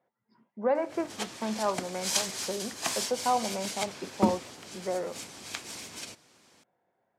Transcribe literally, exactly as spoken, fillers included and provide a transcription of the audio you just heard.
Relative to center of momentum change, the total momentum equals zero.